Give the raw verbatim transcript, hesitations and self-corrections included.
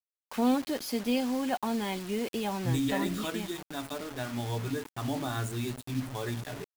conte se déroule en un lieu et en un temps différent. نگران کاری که این نفر رو در مقابل تمام اعضای تیم پاره کرده.